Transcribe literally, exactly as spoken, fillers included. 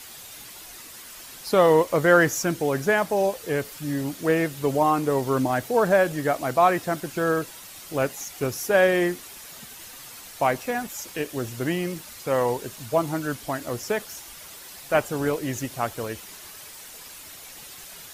So a very simple example, if you wave the wand over my forehead, you got my body temperature. Let's just say, by chance, it was the mean, so it's one hundred point zero six. That's a real easy calculation.